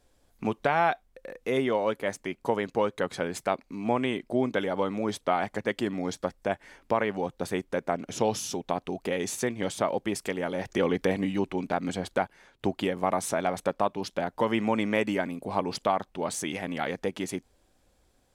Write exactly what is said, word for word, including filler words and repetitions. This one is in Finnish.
Mutta tämä ei ole oikeasti kovin poikkeuksellista. Moni kuuntelija voi muistaa, ehkä tekin muistatte pari vuotta sitten tämän Sossu-tatu-keissin, jossa opiskelijalehti oli tehnyt jutun tämmöisestä tukien varassa elävästä tatusta, ja kovin moni media niin kuin halusi tarttua siihen ja, ja teki sitten